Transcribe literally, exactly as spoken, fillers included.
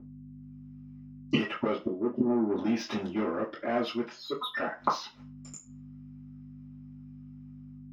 It was originally released in Europe as with six tracks.